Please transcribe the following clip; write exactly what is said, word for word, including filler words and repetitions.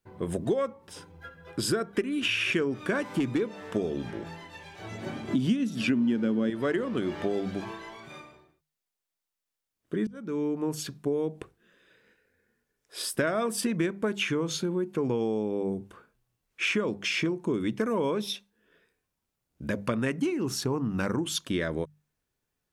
В год за три щелка тебе по лбу. Есть же мне давай вареную по лбу. Призадумался поп, стал себе почесывать лоб. Щелк щелку ведь рось. Да понадеялся он на русский авось.